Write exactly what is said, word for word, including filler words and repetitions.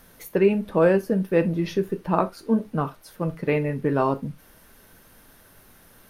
extrem teuer sind, werden die Schiffe tags und nachts von Kränen beladen.